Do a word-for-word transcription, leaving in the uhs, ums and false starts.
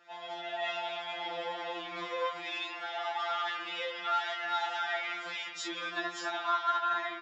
Moving on in my life into the time.